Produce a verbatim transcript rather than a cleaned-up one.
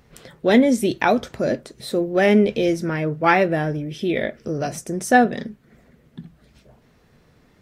When is the output? So when is my y value here less than seven?